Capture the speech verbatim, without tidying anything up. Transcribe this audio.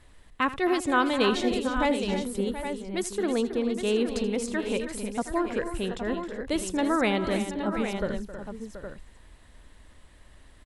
After his nomination to the presidency, Mister Lincoln gave to Mister Hicks, a portrait painter, this memorandum of his birth.